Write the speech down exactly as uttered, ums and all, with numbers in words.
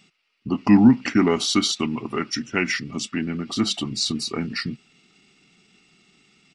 The gurukular system of education has been in existence since ancient.